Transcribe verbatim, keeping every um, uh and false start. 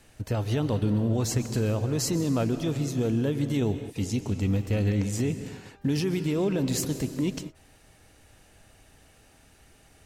Intervient dans de nombreux secteurs, le cinéma, l'audiovisuel, la vidéo, physique ou dématérialisée, le jeu vidéo, l'industrie technique,